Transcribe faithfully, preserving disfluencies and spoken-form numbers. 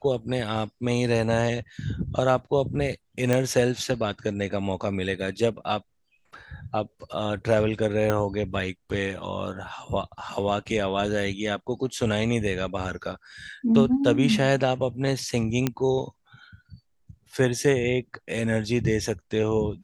आपको अपने आप में ही रहना है और आपको अपने इनर सेल्फ से बात करने का मौका मिलेगा। जब आप आप ट्रैवल कर रहे होगे बाइक पे और हवा हवा की आवाज आएगी, आपको कुछ सुनाई नहीं देगा बाहर का, तो तभी हम्म। शायद आप अपने सिंगिंग को फिर से एक एनर्जी दे सकते हो